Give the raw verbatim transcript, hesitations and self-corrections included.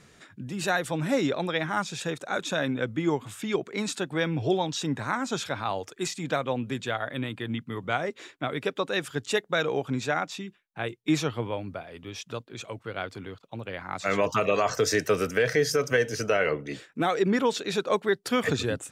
Die zei van, hé, hey, André Hazes heeft uit zijn uh, biografie op Instagram Holland Zingt Hazes gehaald. Is die daar dan dit jaar in één keer niet meer bij? Nou, ik heb dat even gecheckt bij de organisatie. Hij is er gewoon bij, dus dat is ook weer uit de lucht. André Hazes. En wat daar dan achter zit dat het weg is, dat weten ze daar ook niet. Nou, inmiddels is het ook weer teruggezet.